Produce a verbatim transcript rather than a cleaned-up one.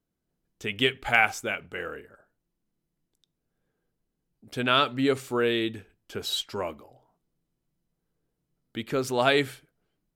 to get past that barrier. To not be afraid to struggle. Because life